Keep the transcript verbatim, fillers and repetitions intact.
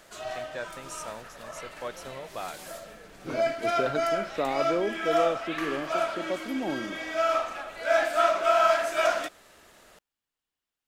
Tem que ter atenção, senão você pode ser roubado. Você é responsável pela segurança do seu patrimônio.